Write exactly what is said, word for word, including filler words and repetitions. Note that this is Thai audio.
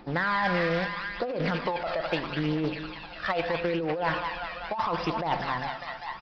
หน้านี้ก็เห็นทำตัวปกติดีใครจะไปรู้ล่ะว่าเขาคิดแบบนั้น